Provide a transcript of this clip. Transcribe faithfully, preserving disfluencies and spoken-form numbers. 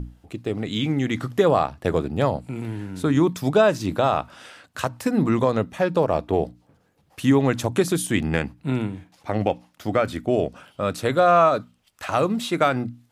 때문에 이익률이 극대화되거든요. 음. 그래서 이 두 가지가 같은 물건을 팔더라도 비용을 적게 쓸 수 있는 음. 방법 두 가지고 어, 제가 다음 시간